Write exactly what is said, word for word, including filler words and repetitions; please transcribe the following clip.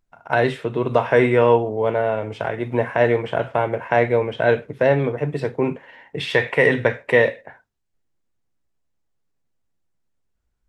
عايش في دور ضحية، وانا مش عاجبني حالي ومش عارف اعمل حاجة ومش عارف إيه، فاهم؟ ما بحبش اكون الشكاء البكاء.